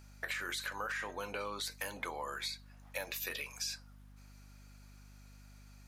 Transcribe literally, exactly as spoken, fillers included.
Manufactures commercial windows and doors and fittings.